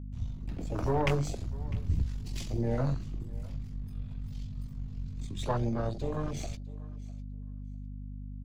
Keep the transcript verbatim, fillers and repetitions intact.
some drawers in there, some sliding glass doors,